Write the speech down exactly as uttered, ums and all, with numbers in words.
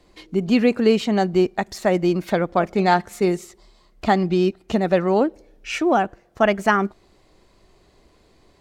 The deregulation of the epsidine ferroportin axis can be can have a role? Sure. For example,